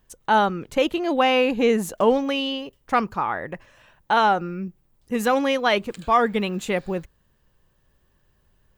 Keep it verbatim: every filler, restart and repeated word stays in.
um, taking away his only trump card, um, his only like bargaining chip with